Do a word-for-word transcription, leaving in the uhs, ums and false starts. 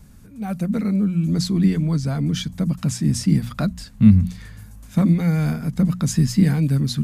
نعتبر أن المسؤولية موزعة، مش الطبقة السياسية فقط. ثم الطبقة السياسية عندها مسؤولية